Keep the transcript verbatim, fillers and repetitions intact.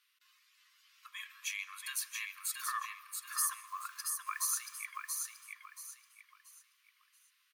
The mutant gene was designated as Colonel, symbolized by C U.